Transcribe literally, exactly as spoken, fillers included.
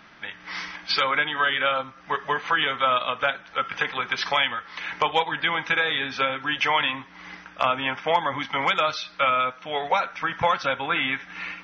So at any rate, um, we're, we're free of, uh, of that uh, particular disclaimer. But what we're doing today is uh, rejoining uh, the informer who's been with us uh, for, what, three parts, I believe.